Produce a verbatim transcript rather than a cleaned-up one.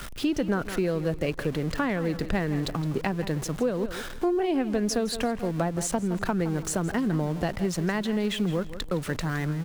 He did not feel that they could entirely depend on the evidence of Will, who may have been so startled by the sudden coming of some animal that his imagination worked overtime.